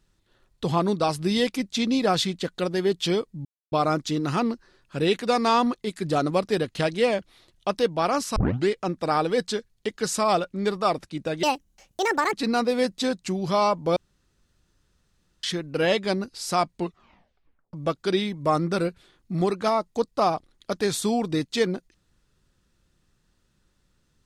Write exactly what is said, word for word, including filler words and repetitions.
ਤੁਹਾਨੂੰ ਦੱਸ ਦਈਏ ਕਿ ਚੀਨੀ ਰਾਸ਼ੀ ਚੱਕਰ ਦੇ ਵਿੱਚ ਬਾਰਾਂ ਚਿੰਨ੍ਹ ਹਨ। ਹਰੇਕ ਦਾ ਨਾਮ ਇੱਕ ਜਾਨਵਰ 'ਤੇ ਰੱਖਿਆ ਗਿਆ ਹੈ ਅਤੇ ਬਾਰਾਂ ਸਾਲ ਦੇ ਅੰਤਰਾਲ ਵਿੱਚ ਇੱਕ ਸਾਲ ਨਿਰਧਾਰਿਤ ਕੀਤਾ ਗਿਆ। ਇਹਨਾਂ ਬਾਰਾਂ ਚਿੰਨ੍ਹਾਂ ਦੇ ਵਿੱਚ ਚੂਹਾ, ਬਰਛ, ਡਰੈਗਨ, ਸੱਪ, ਬੱਕਰੀ, ਬਾਂਦਰ, ਮੁਰਗਾ, ਕੁੱਤਾ ਅਤੇ ਸੂਰ ਦੇ ਚਿੰਨ੍ਹ